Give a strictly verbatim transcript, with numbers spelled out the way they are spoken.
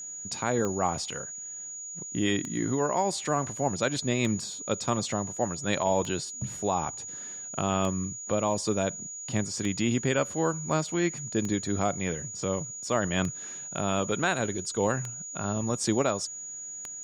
entire roster, you, you, who are all strong performers. I just named a ton of strong performers, and they all just flopped. Um, but also that Kansas City D he paid up for last week didn't do too hot neither. So sorry, man. Uh, but Matt had a good score. Um, let's see what else.